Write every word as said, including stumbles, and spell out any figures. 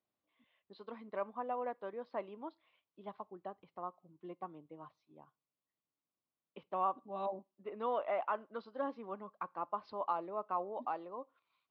Nosotros entramos al laboratorio, salimos y la facultad estaba completamente vacía. Estaba, Wow. de- no, eh, a- nosotros decimos, bueno, acá pasó algo, acá hubo algo.